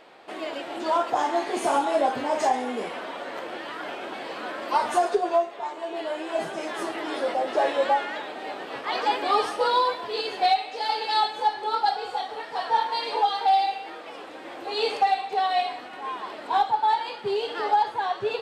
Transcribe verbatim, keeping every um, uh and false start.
जो आप पैनल के सामने रखना चाहेंगे। अक्सर जो लोग पैनल में नहीं है स्टेज से प्लीज उतर जाइएगा। दोस्तों प्लीज बैठ जाइए आप सब लोग, अभी सत्र खत्म नहीं हुआ है, प्लीज बैठ जाए। आप हमारे तीन युवा साथी